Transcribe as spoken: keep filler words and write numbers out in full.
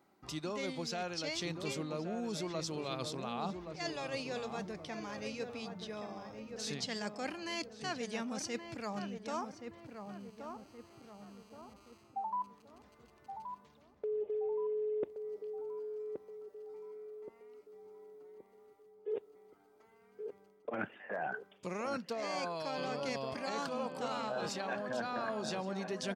Ti dove posare l'accento sulla U, sulla, sulla, sulla A? E allora io lo vado a chiamare, io piglio dove sì. c'è la cornetta, vediamo se è pronto. Se è pronto. Pronto? Eccolo che è pronto. Eccolo qua. Siamo, ciao, siamo di Deja